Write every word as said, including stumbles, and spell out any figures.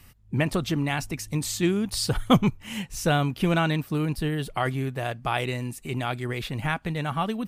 mental gymnastics ensued. Some, some QAnon influencers argued that Biden's inauguration happened in a Hollywood